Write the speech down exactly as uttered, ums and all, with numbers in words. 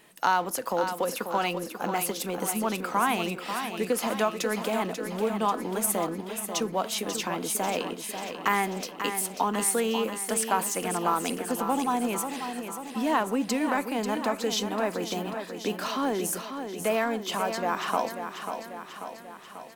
Uh, what's it called, uh, voice recording a message to me this morning crying because her doctor again would not listen to what she was trying to say. And it's honestly disgusting and alarming because the bottom line is, yeah, we do reckon that doctors should know everything because they are in charge of our health.